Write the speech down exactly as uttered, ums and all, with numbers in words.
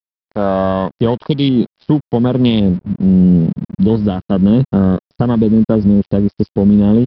tie odchody sú pomerne mm, dosť zásadné. Uh, sama Beneta sme už takisto spomínali.